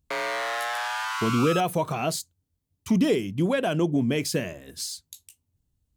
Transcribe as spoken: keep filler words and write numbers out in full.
For the weather forecast, today the weather no go make sense.